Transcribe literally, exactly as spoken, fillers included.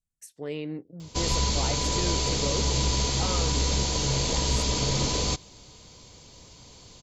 explain this applies to, to both. Um, yes.